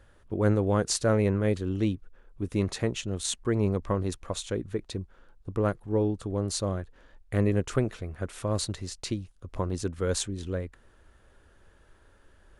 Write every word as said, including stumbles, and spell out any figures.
But when the white stallion made a leap with the intention of springing upon his prostrate victim, the black rolled to one side, and in a twinkling had fastened his teeth upon his adversary's leg.